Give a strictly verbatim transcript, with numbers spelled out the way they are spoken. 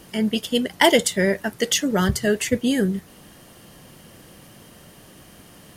and became editor of the "Toronto Tribune".